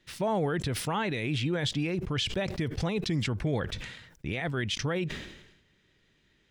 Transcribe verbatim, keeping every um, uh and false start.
Forward to Friday's U S D A Prospective Plantings Report. The average trade